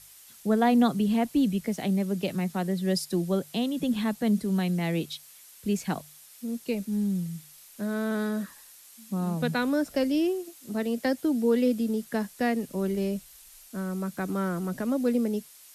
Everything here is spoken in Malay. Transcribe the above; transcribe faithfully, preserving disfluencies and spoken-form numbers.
Will I not be happy because I never get my father's restu? Will anything happen to my marriage? Please help. Okay. Hmm. Uh, wow. Pertama sekali, wanita tu boleh dinikahkan oleh uh, mahkamah. Mahkamah boleh menik-